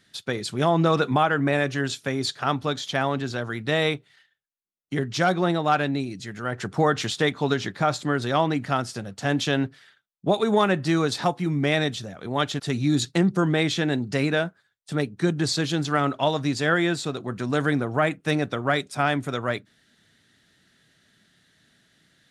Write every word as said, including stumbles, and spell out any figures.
space. We all know that modern managers face complex challenges every day. You're juggling a lot of needs. Your direct reports, your stakeholders, your customers, they all need constant attention. What we want to do is help you manage that. We want you to use information and data to make good decisions around all of these areas so that we're delivering the right thing at the right time for the right